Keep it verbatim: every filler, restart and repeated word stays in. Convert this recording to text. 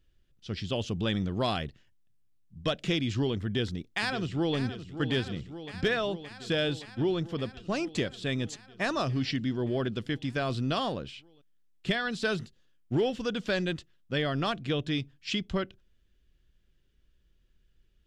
So she's also blaming the ride. But Katie's ruling for Disney. Adam's ruling Adam's for ruling, Disney. Adam's ruling, Bill Adam's says ruling, ruling for the plaintiff, saying it's Emma who should be rewarded the fifty thousand dollars. Karen says, rule for the defendant. They are not guilty. She put